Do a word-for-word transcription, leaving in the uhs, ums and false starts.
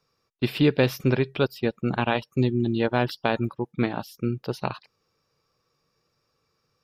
Die vier besten Drittplatzierten erreichten neben den jeweils beiden Gruppenersten das Achtelfinale.